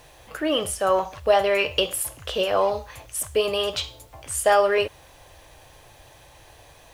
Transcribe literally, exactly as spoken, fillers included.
greens. So whether it's kale, spinach, celery,